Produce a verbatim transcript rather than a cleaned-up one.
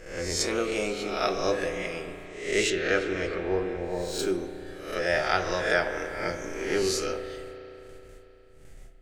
Nintendo GameCube, I love that game. They should definitely make a World War two. But I love that one. It was a